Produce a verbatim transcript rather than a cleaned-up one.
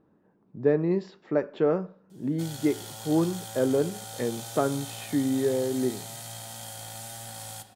Denise Fletcher, Lee Geck Hoon Ellen and Sun Xueling